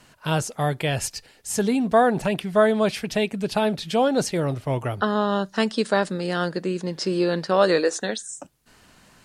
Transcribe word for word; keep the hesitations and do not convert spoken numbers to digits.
as our guest. Celine Byrne, thank you very much for taking the time to join us here on the programme. Uh, thank you for having me on. Good evening to you and to all your listeners.